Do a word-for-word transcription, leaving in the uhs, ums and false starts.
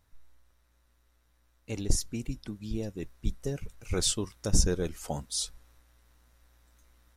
El espíritu guía de Peter resulta ser el Fonz.